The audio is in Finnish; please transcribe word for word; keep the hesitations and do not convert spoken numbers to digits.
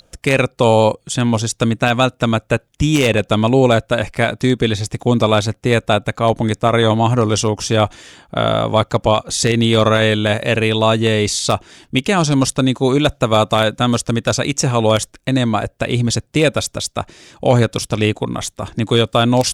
kertoo semmoisista, mitä ei välttämättä tiedetä. Mä luulen, että ehkä tyypillisesti kuntalaiset tietää, että kaupunki tarjoaa mahdollisuuksia äh, vaikkapa senioreille eri lajeissa. Mikä on semmoista niin kuin yllättävää tai tämmöistä, mitä sä itse haluaisit enemmän, että ihmiset tietäisi tästä ohjatusta liikunnasta? Niin kuin jotain